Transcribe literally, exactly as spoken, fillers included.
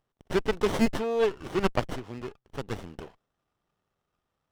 Zitten de fietsen zijn een pakje van de van de hindo.